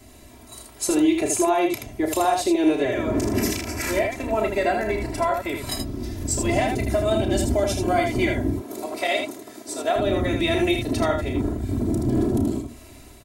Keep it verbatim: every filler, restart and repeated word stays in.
so that you can slide your flashing under there. We actually want to get underneath the tar paper. So we have to come under this portion right here, okay? So that way we're going to be underneath the tar paper.